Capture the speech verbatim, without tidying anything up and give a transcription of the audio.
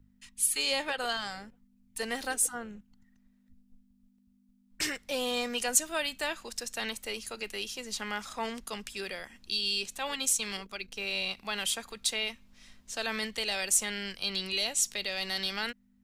Sí, es verdad. Tenés razón. Eh, mi canción favorita justo está en este disco que te dije, se llama Home Computer. Y está buenísimo porque, bueno, yo escuché solamente la versión en inglés, pero en alemán